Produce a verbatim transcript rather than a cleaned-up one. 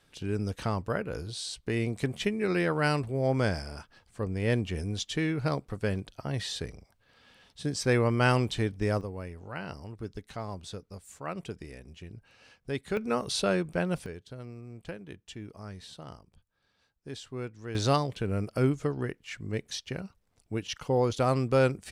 in the carburetors being continually around warm air from the engines to help prevent icing. Since they were mounted the other way round with the carbs at the front of the engine, they could not so benefit and tended to ice up. This would result in an over-rich mixture, which caused unburnt